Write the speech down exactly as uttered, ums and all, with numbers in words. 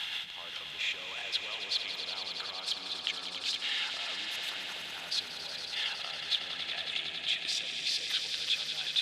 part of the show as well. We'll speak with Alan Cross, music journalist. Uh, Aretha Franklin passing away uh, this morning at age seventy-six. We'll touch on that.